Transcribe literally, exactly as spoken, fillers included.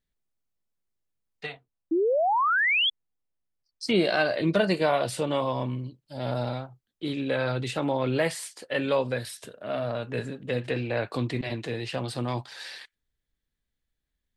Sì. Sì, eh, in pratica sono mh, eh, il, eh, diciamo, l'est e l'ovest eh, de- de- del continente, diciamo, sono